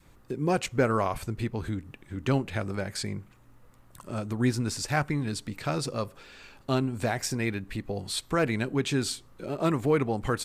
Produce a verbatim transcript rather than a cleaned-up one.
much better off than people who, who don't have the vaccine. Uh, the reason this is happening is because of unvaccinated people spreading it, which is unavoidable in parts